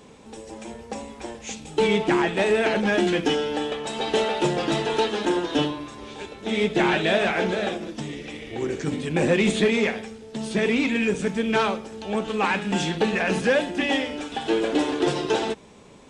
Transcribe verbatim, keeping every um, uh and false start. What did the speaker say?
شديت على عمامتي شديت على عمامتي وركبت مهري سريع سرير الفتنة وطلعت لجبل عزالتي